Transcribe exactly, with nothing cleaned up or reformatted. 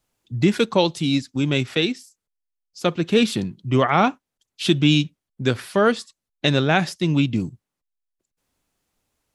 difficulties we may face, supplication, dua, should be the first and the last thing we do.